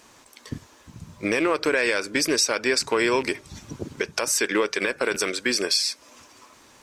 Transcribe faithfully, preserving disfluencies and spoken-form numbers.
Nenoturējās biznesā diezko ilgi, bet tas ir ļoti neparedzams bizness.